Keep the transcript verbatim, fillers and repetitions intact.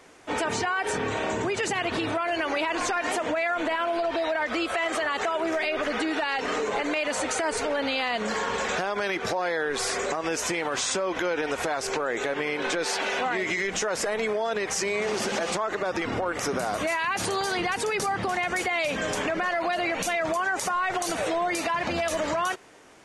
Tough shots. We just had to keep running them. We had to try to wear them down a little bit with our defense, and I thought we were able to do that and made us successful in the end. How many players on this team are so good in the fast break? I mean, just right. you, you can trust anyone, it seems. And talk about the importance of that. Yeah, absolutely. That's what we work on every day. No matter whether you're player one or five on the floor, you got to be able to run.